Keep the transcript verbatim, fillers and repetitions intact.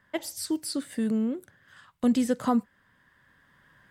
selbst zuzufügen und diese Kom